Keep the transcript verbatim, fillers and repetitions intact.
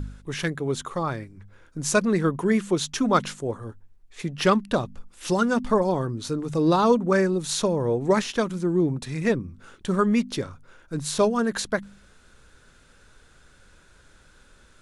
Grushenka was crying, and suddenly her grief was too much for her. She jumped up, flung up her arms, and with a loud wail of sorrow rushed out of the room to him, to her Mitya, and so unexpected